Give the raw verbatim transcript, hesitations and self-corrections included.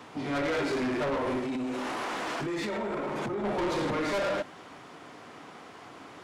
funcionaría el secretario argentino. Le decía, bueno, podemos conceptualizar